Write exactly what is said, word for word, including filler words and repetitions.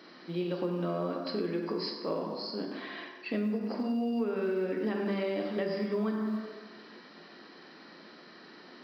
L'île Renotte, le Cosport. J'aime beaucoup euh, la mer, la vue loin.